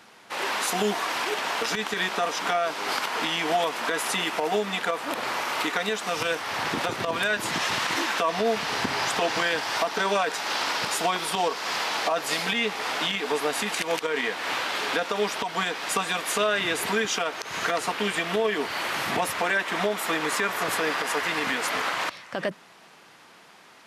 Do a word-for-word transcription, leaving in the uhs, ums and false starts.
слуг, жителей Торжка и его гостей и паломников. И, конечно же, вдохновлять к тому, чтобы отрывать свой взор от земли и возносить его горе. Для того, чтобы, созерцая и слыша красоту земную, воспарять умом своим и сердцем своим красоте небесной. Как